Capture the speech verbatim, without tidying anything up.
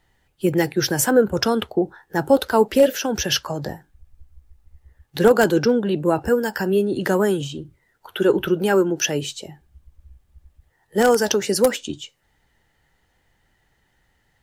Jednak już na samym początku napotkał pierwszą przeszkodę. Droga do dżungli była pełna kamieni i gałęzi, które utrudniały mu przejście. Leo zaczął się złościć.